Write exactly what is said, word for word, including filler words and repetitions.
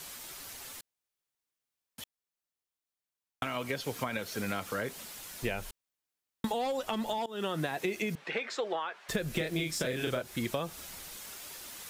I don't know. I guess we'll find out soon enough, right? Yeah. I'm all I'm all in on that. It, it takes a lot to get me excited about FIFA.